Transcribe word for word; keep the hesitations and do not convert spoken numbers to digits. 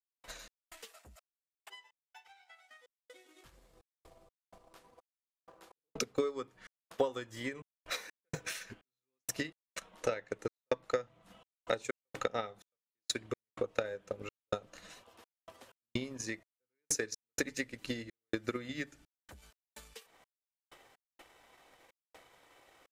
Такой вот паладин. Жесткий. Так, это шапка. А что шапка? А, судьбы не хватает там же. Да. Ниндзик, рыцарь. Смотрите, какие друид.